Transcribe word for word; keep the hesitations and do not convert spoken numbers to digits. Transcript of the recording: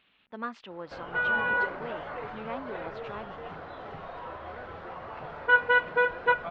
The master was on a journey to Wei. Niranyu was driving him.